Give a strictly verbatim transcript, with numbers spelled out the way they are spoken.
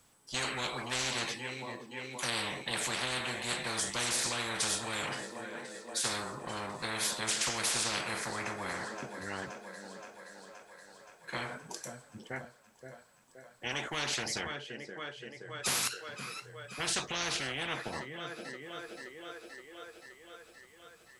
get what we needed, and if we had to, get those base layers as well. So um, there's there's choices out there for you to wear. Right. Okay. Okay. Okay. Any questions, sir? Any questions? Any questions? Any questions? This applies to your uniform.